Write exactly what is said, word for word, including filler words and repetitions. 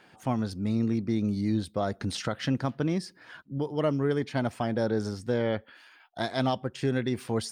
platform is mainly being used by construction companies. What what I'm really trying to find out is, is there a- an opportunity for